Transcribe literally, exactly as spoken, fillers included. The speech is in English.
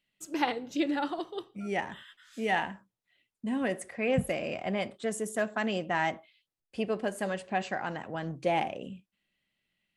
spend, you know? Yeah. Yeah. No, it's crazy. And it just is so funny that people put so much pressure on that one day.